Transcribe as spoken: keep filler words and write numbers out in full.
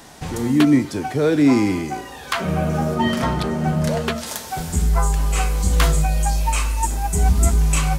Yo, you need to cut it.